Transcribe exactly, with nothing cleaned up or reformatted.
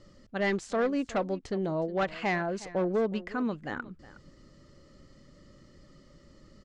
but I am sorely troubled to know what has or will become of them.